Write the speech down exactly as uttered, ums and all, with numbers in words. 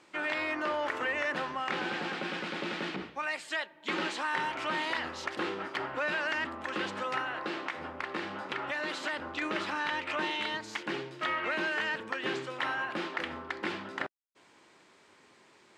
You ain't no friend of mine. Well, they said you was high class. Well, that was just a lie. Yeah, they said you was high class. Well, that was just a lie.